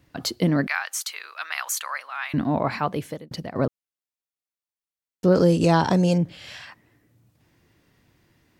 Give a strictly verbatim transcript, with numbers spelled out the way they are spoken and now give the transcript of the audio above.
in regards to a male storyline or how they fit into that relationship. Absolutely, yeah. I mean,